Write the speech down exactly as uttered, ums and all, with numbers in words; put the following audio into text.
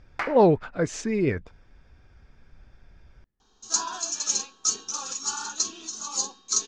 Oh, I see it.